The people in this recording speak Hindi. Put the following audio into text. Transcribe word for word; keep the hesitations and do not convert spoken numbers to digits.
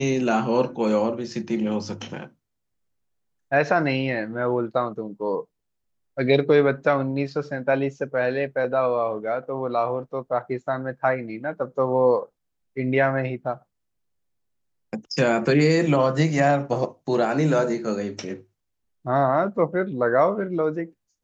लाहौर कोई और भी सिटी में हो सकता है। ऐसा नहीं है, मैं बोलता हूँ तुमको। अगर कोई बच्चा उन्नीस सौ सैंतालीस से पहले पैदा हुआ होगा तो वो लाहौर तो पाकिस्तान में था ही नहीं ना, तब तो वो इंडिया में ही था। अच्छा, तो ये लॉजिक यार बहुत पुरानी लॉजिक हो गई फिर। हाँ तो फिर लगाओ फिर लॉजिक।